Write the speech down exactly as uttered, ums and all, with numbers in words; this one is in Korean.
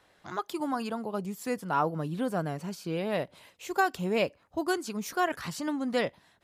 꽉 막히고 막 이런 거가 뉴스에도 나오고 막 이러잖아요. 사실 휴가 계획 혹은 지금 휴가를 가시는 분들